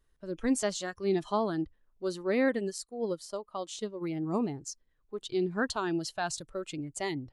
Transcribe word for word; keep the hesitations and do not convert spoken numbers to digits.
but the Princess Jacqueline of Holland was reared in the school of so-called chivalry and romance, which in her time was fast approaching its end.